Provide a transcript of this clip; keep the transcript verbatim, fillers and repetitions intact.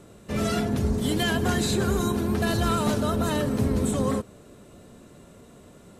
Yine başım belada ben zor